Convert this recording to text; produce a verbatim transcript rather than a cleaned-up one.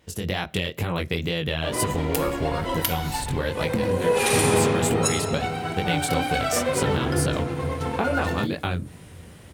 just adapt it, kind of like they did uh, Civil War for the films, to where like uh, they're similar stories, but the name still fits somehow. So I don't know. I'm, I'm